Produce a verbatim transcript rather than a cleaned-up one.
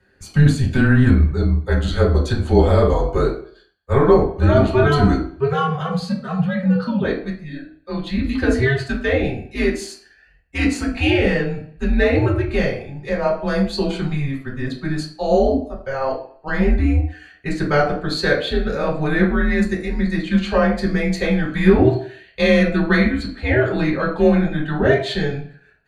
conspiracy theory and, and I just have my tinfoil hat on, but I don't know. But I'm, but I'm, but I'm, I'm, sitting, I'm drinking the Kool-Aid with you, O G, because here's the thing. It's, it's again, the name of the game, and I blame social media for this, but it's all about branding. It's about the perception of whatever it is, the image that you're trying to maintain or build. And the Raiders apparently are going in a direction